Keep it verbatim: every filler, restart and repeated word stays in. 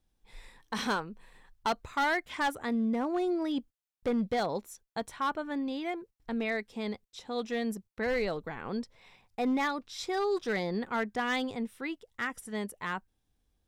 Um, a park has unknowingly been built atop of a Native American children's burial ground, and now children are dying in freak accidents at